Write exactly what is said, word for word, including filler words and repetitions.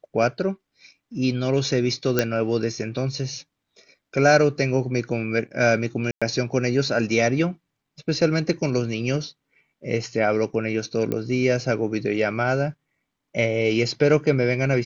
cuatro y no los he visto de nuevo desde entonces. Claro, tengo mi, uh, mi comunicación con ellos al diario, especialmente con los niños. Este, hablo con ellos todos los días, hago videollamada eh, y espero que me vengan a visitar